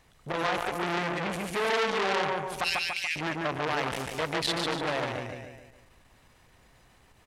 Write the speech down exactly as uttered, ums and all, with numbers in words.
The life that we live, you fill your fashion of life every single day.